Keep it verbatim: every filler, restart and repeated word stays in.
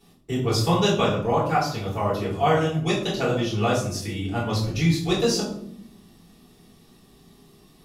It was funded by the Broadcasting Authority of Ireland with the television licence fee and was produced with the support